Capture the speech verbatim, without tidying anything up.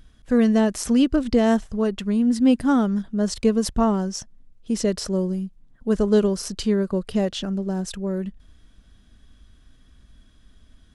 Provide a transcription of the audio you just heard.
For in that sleep of death what dreams may come must give us pause, he said slowly, with a little satirical catch on the last word.